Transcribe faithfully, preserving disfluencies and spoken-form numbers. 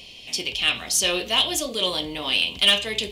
to the camera. So that was a little annoying. And after I took